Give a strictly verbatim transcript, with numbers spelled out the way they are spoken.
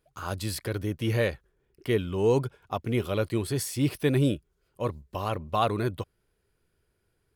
عاجز کر دیتی ہے کہ لوگ اپنی غلطیوں سے سیکھتے نہیں اور بار بار انہیں دہراتے رہتے ہیں۔